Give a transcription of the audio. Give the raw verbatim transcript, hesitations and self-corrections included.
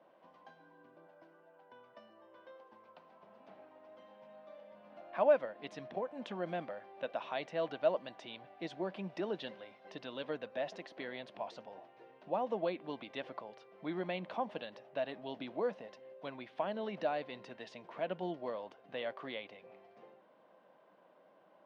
However, it's important to remember that the Hightail development team is working diligently to deliver the best experience possible. While the wait will be difficult, we remain confident that it will be worth it when we finally dive into this incredible world they are creating.